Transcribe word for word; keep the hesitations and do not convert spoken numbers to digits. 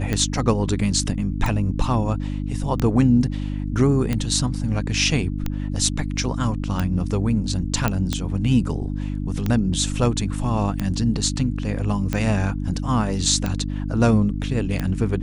he struggled against the impelling power, he thought the wind grew into something like a shape, a spectral outline of the wings and talons of an eagle, with limbs floating far and indistinctly along the air, and eyes that, alone, clearly and vividly